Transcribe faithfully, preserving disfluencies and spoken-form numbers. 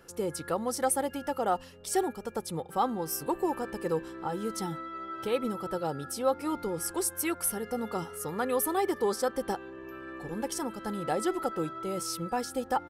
して時間も知らされていたから、記者の方たちもファンもすごく多かったけど、あゆちゃん、警備の方が道を開けようと少し強くされたのか、そんなに押さないでとおっしゃってた。転んだ記者の方に大丈夫かと言って心配していた。